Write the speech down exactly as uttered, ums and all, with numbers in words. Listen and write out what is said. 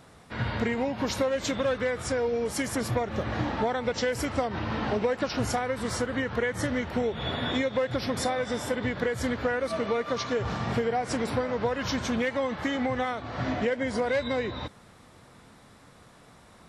privuku što veći broj dece u sistem sporta. Moram da čestitam Odbojkaškom savezu Srbije, predsjedniku i Odbojkaškog saveza Srbije, predsjedniku Evropske odbojkaške federacije gospodinu Boričiću i njegovom timu na jednoj izvanrednoj